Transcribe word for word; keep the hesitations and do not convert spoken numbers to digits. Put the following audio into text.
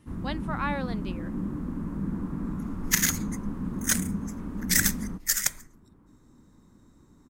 When for Ireland, dear?